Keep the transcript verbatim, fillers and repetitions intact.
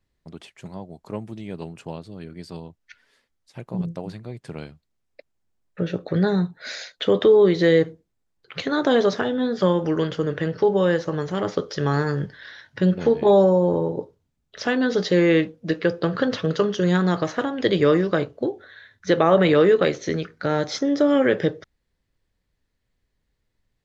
도 집중하고 그런 분위기가 너무 좋아서 여기서 살 것 같다고 음, 생각이 들어요. 그러셨구나. 저도 이제 캐나다에서 살면서, 물론 저는 밴쿠버에서만 살았었지만, 네네. 밴쿠버 살면서 제일 느꼈던 큰 장점 중에 하나가 사람들이 여유가 있고, 이제 마음에 여유가 있으니까 친절을 베푸는